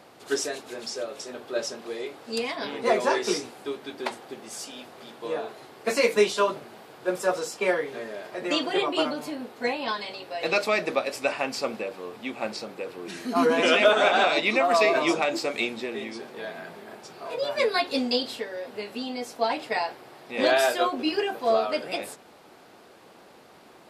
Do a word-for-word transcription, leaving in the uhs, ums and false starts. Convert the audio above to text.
present themselves in a pleasant way. Yeah. And yeah, exactly. To, to, to, to deceive people. Yeah. Because if they showed themselves as scary, yeah, yeah. And they, they wouldn't be able to prey on anybody. And that's why it's the handsome devil. You handsome devil. You. All right. Never, uh, you never oh, say you handsome angel. You. Yeah. And even like in nature, the Venus flytrap yeah, looks so the, beautiful. The but it's